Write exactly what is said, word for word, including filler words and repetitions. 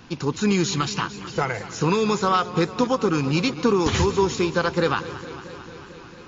突入しました。その重さはペットボトルにリットルを想像していただければ